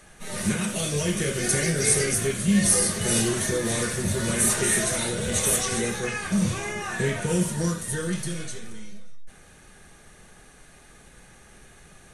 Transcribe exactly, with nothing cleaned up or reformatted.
Not unlike Evan Tanner says that he's going to look for a waterproof landscape tile construction worker. They both work very diligently.